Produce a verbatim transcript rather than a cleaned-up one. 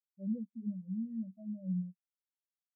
Có một chị nói nha, câu này mà